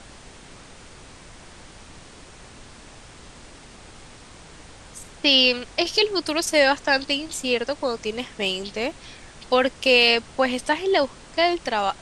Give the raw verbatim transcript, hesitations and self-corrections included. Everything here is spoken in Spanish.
Sí, es que el futuro se ve bastante incierto cuando tienes veinte, porque pues estás en la búsqueda del trabajo